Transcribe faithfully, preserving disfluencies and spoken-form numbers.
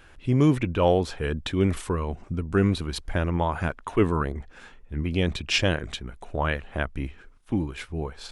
He moved a doll's head to and fro, the brims of his Panama hat quivering, and began to chant in a quiet, happy, foolish voice.